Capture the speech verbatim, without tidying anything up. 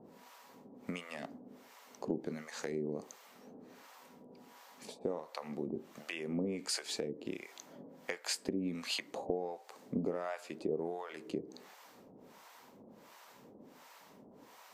меня, Крупина Михаила. Все там будет, би эм икс всякие, экстрим, хип-хоп, граффити, ролики.